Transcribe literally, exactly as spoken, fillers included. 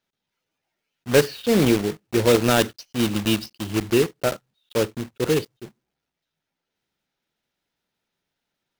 Без сумніву, його знають всі львівські гіди та сотні туристів.